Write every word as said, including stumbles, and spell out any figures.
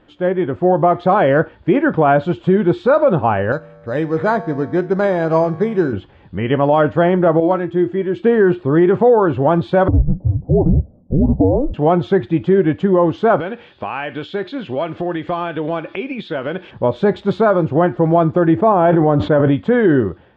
Steady to four bucks higher. Feeder classes two to seven higher. Trade was active with good demand on feeders. Medium and large frame, double one and two feeder steers, three to fours, one seventy to two forty. one sixty-two to two oh seven, five to sixes, one forty-five to one eighty-seven, while six to sevens went from one thirty-five to one seventy-two.